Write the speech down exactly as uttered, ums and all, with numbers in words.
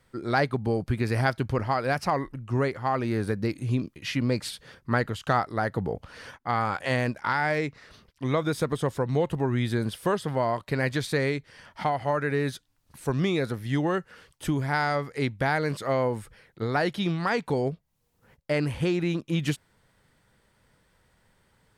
likable because they have to put Harley. That's how great Harley is, that they he she makes Michael Scott likable. Uh, and I love this episode for multiple reasons. First of all, can I just say how hard it is for me as a viewer to have a balance of liking Michael and hating Idris